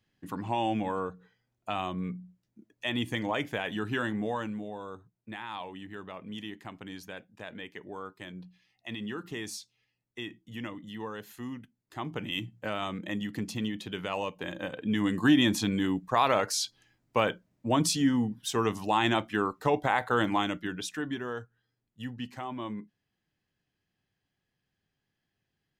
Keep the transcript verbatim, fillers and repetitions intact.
from home or um, anything like that. You're hearing more and more now. You hear about media companies that that make it work, and and in your case, it, you know, you are a food company um, and you continue to develop uh, new ingredients and new products. But once you sort of line up your co-packer and line up your distributor, you become a